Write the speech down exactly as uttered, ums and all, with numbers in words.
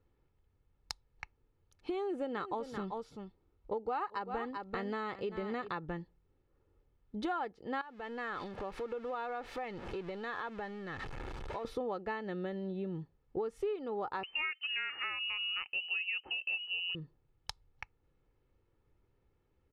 Hinze na osun. Ogwa aban ana edena aban. George na aban a nkrofo dodo ara friend edena aban na osun wo Ghana man yim. Wosi no wo a